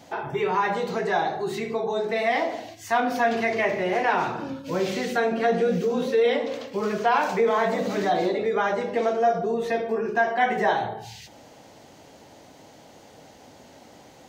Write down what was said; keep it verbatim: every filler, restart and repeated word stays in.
विभाजित हो जाए उसी को बोलते हैं सम संख्या कहते हैं ना। वैसी संख्या जो दो से पूर्णता विभाजित हो जाए, यानी विभाजित के मतलब दो से पूर्णता कट जाए।